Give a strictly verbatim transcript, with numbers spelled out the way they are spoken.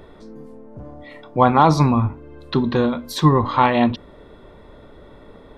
When Azuma took the Tsuruhai entrance,